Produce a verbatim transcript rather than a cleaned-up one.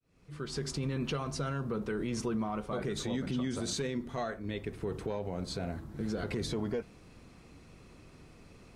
For sixteen inch on center, but they're easily modified. Okay, so you can use the same part and make it for twelve on center. Exactly. Okay, so we got